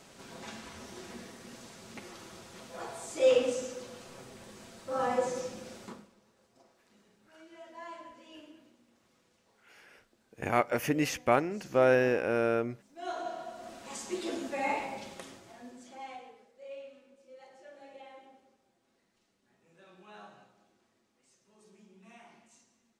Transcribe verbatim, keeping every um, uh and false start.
Seis. Boys. Ja, finde ich spannend, weil ähm,